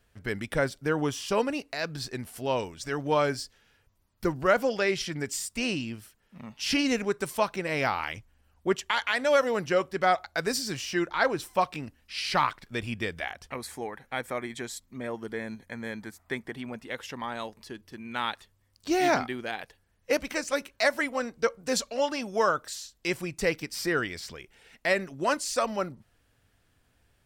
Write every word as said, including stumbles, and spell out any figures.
been, because there was so many ebbs and flows. There was the revelation that Steve mm. cheated with the fucking A I, which I, I know everyone joked about. This is a shoot. I was fucking shocked that he did that. I was floored. I thought he just mailed it in, and then to think that he went the extra mile to, to not yeah. even do that. Yeah, because, like, everyone, th- this only works if we take it seriously. And once someone